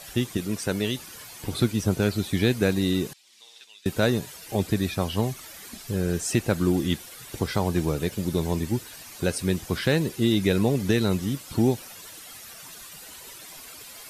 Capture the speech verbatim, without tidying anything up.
et donc ça mérite, pour ceux qui s'intéressent au sujet, d'aller en détail en téléchargeant euh, ces tableaux. Et prochain rendez-vous avec, on vous donne rendez-vous la semaine prochaine et également dès lundi pour